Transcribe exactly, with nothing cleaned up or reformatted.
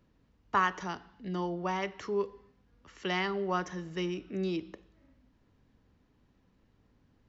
but know when to flame what they need.